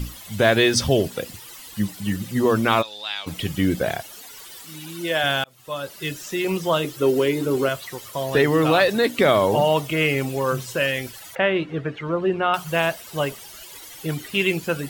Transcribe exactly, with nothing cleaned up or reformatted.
That is holding. You, you, you are not allowed to do that. Yeah, but it seems like the way the refs were calling They were letting it go. All game were saying, hey, if it's really not that, like, impeding to the